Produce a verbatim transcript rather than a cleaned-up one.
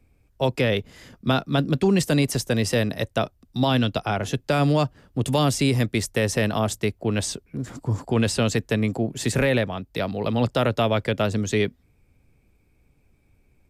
okei, mä, mä, mä tunnistan itsestäni sen, että mainonta ärsyttää mua, mutta vaan siihen pisteeseen asti, kunnes, kunnes se on sitten niin kuin, siis relevanttia mulle. Mulle tarjotaan vaikka jotain semmoisia